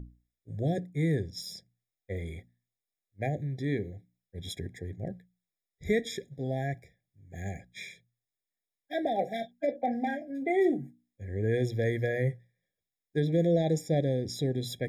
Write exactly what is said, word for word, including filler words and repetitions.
What is a Mountain Dew registered trademark pitch black match? I'm all hopped up on Mountain Dew. There it is, Veve. There's been a lot of sort of, sort of speculation